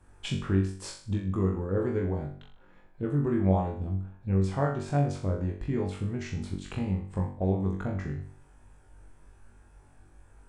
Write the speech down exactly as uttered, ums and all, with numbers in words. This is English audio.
Ancient priests did good wherever they went. Everybody wanted them, and it was hard to satisfy the appeals for missions which came from all over the country.